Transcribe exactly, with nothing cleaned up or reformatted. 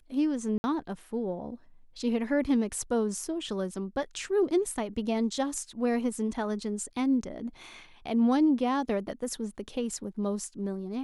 He was not a fool. She had heard him expose socialism, but true insight began just where his intelligence ended, and one gathered that this was the case with most millionaires.